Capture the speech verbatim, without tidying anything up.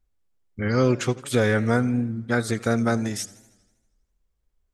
Ya, çok güzel ya, ben gerçekten ben de